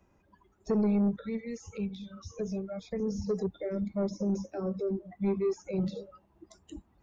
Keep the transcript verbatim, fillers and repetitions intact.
The name "Grievous Angels" is a reference to the Gram Parsons album "Grievous Angel".